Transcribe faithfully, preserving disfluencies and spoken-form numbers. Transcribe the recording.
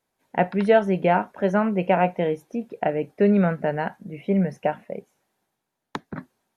À plusieurs égards, présente des caractéristiques avec Tony Montana du film Scarface.